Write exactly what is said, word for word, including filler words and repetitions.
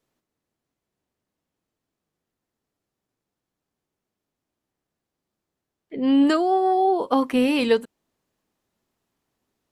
No, ok, lo